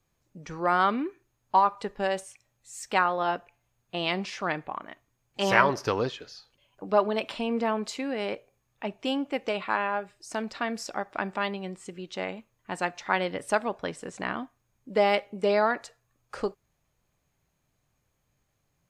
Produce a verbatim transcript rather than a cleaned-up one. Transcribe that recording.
drum, octopus, scallop, and shrimp on it. And, sounds delicious. But when it came down to it, I think that they have sometimes, I'm finding in ceviche, as I've tried it at several places now, that they aren't cooked.